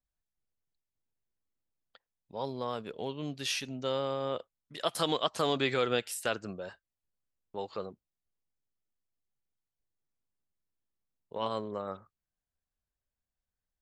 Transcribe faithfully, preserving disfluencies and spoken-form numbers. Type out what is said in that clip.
Vallahi abi onun dışında bir atamı atamı bir görmek isterdim be Volkan'ım. Vallahi.